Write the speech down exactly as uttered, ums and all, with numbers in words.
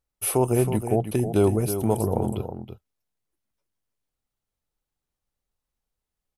Forêt du comté de Westmorland.